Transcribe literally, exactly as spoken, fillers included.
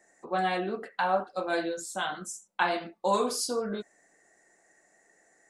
When I look out over your sands, I'm also looking